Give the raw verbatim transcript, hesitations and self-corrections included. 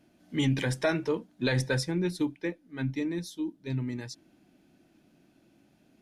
Mientras tanto, la estación de subte mantiene su denominación.